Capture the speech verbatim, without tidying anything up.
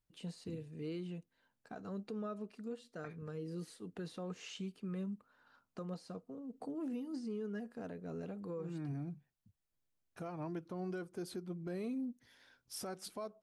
tinha cerveja, cada um tomava o que gostava, mas os- o, pessoal chique mesmo toma só com, com vinhozinho, né, cara? A galera gosta. Uhum. Caramba, então deve ter sido bem satisfatório